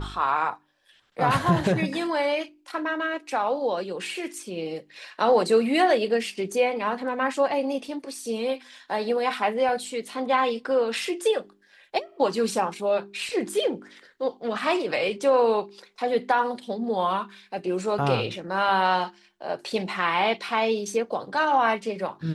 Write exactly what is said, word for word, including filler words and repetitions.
孩儿。然后是因为他妈妈找我有事情，然后我就约了一个时间，然后他妈妈说，哎，那天不行，呃，因为孩子要去参加一个试镜。哎，我就想说试镜，我我还以为就他去当童模，呃，比如说给啊，什么呃品牌拍一些广告啊这种。